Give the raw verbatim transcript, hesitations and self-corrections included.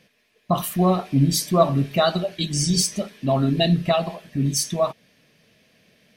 Parfois une histoire de cadre existe dans le même cadre que l'histoire.